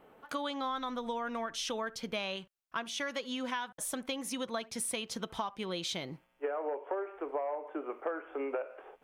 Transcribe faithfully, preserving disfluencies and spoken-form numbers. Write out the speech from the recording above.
going on on the Lower North Shore today. I'm sure that you have some things you would like to say to the population. Yeah, well, first of all, to the person that